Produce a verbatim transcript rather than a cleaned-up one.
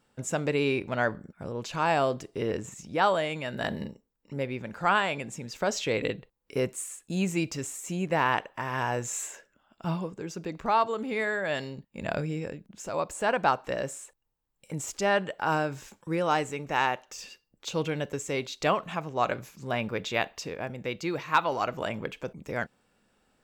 When somebody, when our, our little child is yelling and then maybe even crying and seems frustrated, it's easy to see that as, oh, there's a big problem here and, you know, he's so upset about this. Instead of realizing that children at this age don't have a lot of language yet to, I mean, they do have a lot of language, but they aren't